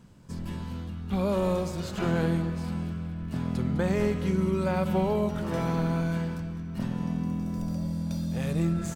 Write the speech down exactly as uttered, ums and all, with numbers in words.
Pulls the strings to make you laugh or cry, and in